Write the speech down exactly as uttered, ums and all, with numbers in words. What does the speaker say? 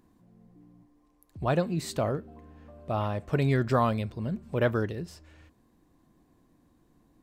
Why don't you start by putting your drawing implement, whatever it is,